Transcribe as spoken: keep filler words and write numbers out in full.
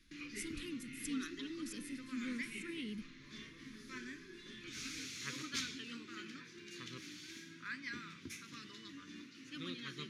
Sometimes it seems almost as if you were afraid. 다섯. 아니야. 봐봐, 너가 많아. 세 번이나 돼.